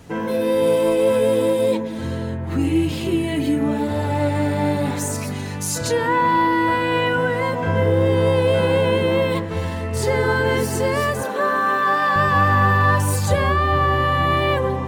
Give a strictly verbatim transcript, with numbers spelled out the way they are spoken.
We hear you ask, stay with me till this is past. Stay with